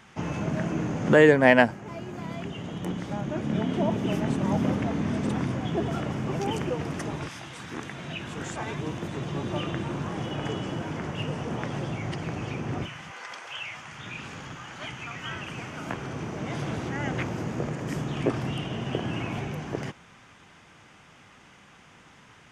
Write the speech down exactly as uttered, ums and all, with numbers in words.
Đây đường này nè.